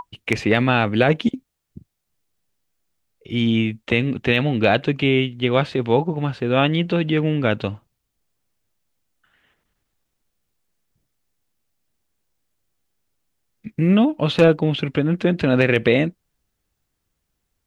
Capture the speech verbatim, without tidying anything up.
que se llama Blacky. Y ten- tenemos un gato que llegó hace poco, como hace dos añitos, llegó un gato. No, o sea, como sorprendentemente, no, de repente.